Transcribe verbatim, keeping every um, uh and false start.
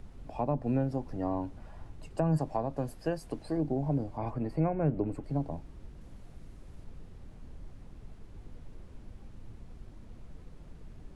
받아보면서 그냥 직장에서 받았던 스트레스도 풀고 하면 아 근데 생각만 해도 너무 좋긴 하다.